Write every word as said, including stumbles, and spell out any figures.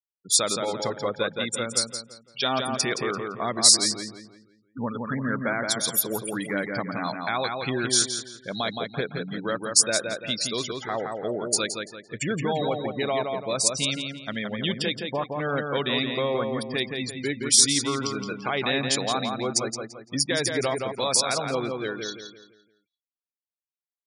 side of the ball. We talked about that defense. Jonathan Taylor, obviously, one of the premier backs, was a four three guy coming out. Alec Pierce and Michael Pittman, you referenced that piece. Those are power forwards. Like, if you're going with the get-off-the-bus team, I mean, when you take Buckner and Odeyingbo and you take these big receivers and the tight end, Jelani Woods, like, these guys get off the bus. I don't know that there's